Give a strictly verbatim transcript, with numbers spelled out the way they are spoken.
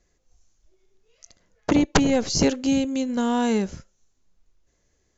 припев сергей минаев